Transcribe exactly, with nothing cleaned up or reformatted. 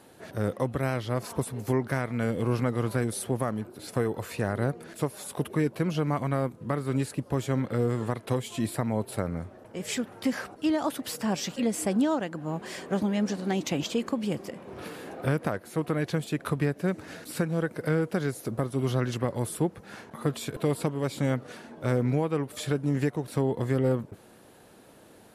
obraża w sposób wulgarny różnego rodzaju słowami swoją ofiarę, co skutkuje tym, że ma ona bardzo niski poziom wartości i samooceny. Wśród tych ile osób starszych, ile seniorek, bo rozumiem, że to najczęściej kobiety. E, tak, są to najczęściej kobiety. Seniorek e, też jest bardzo duża liczba osób, choć to osoby właśnie e, młode lub w średnim wieku chcą o wiele